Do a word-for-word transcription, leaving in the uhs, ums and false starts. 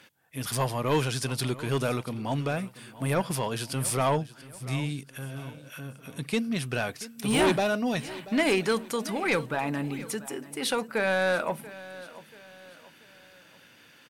In het geval van Rosa zit er natuurlijk heel duidelijk een man bij. Maar in jouw geval is het een vrouw die uh, uh, een kind misbruikt. Dat ja. hoor je bijna nooit. Nee, dat, dat hoor je ook bijna niet. Het, het is ook... Uh, of...